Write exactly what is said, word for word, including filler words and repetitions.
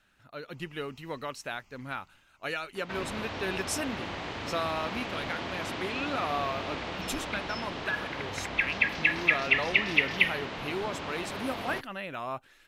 Og, og de, blev, de var godt stærke, dem her. Og jeg, jeg blev sådan lidt, uh, lidt sindig. Så vi går i gang med at spille, og, og i Tyskland, der, må, der er jo springknive, der er lovlige, og de har jo peberspray, og de har røggranater, og